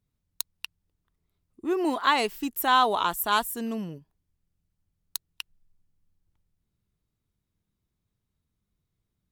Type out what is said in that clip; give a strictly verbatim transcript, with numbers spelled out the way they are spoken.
Wimu ayɛ fitaa wɔ asase no mu.